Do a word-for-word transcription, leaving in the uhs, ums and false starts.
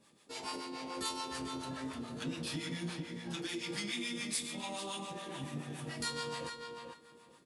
Until the babies fall.